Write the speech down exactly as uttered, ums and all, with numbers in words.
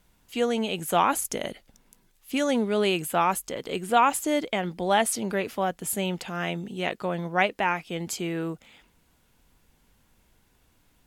feeling exhausted, feeling really exhausted, exhausted and blessed and grateful at the same time, yet going right back into